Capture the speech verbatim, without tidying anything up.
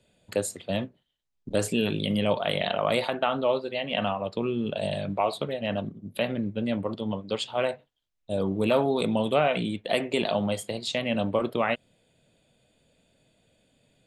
مكسل، فاهم. بس ل- يعني لو اي لو اي حد عنده عذر، يعني انا على طول آه، بعذر. يعني انا فاهم ان الدنيا برضو ما بتدورش حواليا. آه، ولو الموضوع يتأجل او ما يستاهلش، يعني انا برضو